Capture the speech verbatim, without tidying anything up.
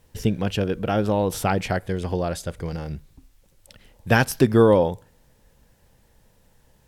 think much of it, but I was all sidetracked. There was a whole lot of stuff going on. That's the girl